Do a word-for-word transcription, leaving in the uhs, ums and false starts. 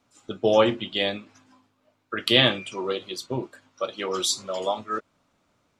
The boy began began to read his book, but he was no longer